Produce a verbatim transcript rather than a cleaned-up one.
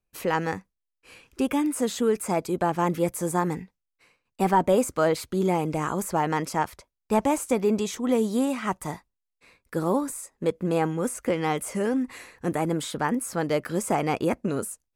Flamme. Die ganze Schulzeit über waren wir zusammen. Er war Baseballspieler in der Auswahlmannschaft, der Beste, den die Schule je hatte. Groß, mit mehr Muskeln als Hirn und einem Schwanz von der Größe einer Erdnuss.